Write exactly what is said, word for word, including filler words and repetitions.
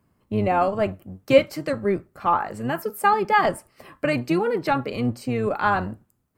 You know, like get to the root cause. And that's what Sally does. But I do want to jump into um,